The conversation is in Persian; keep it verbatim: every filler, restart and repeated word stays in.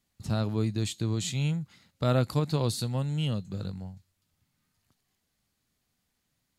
تقوایی داشته باشیم برکات آسمان میاد برای ما.